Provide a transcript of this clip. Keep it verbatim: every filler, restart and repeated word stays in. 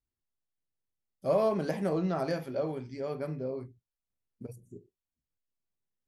اه، من اللي احنا قلنا عليها في الاول دي، اه جامده قوي. بس